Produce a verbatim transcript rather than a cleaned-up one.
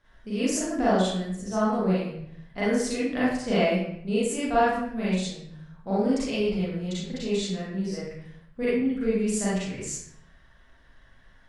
The use of embellishments is on the wane, and the student of today needs the above information only to aid him in the interpretation of music written in previous centuries.